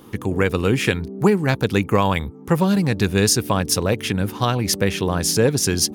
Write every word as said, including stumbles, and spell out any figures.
technological revolution, we're rapidly growing, providing a diversified selection of highly specialised services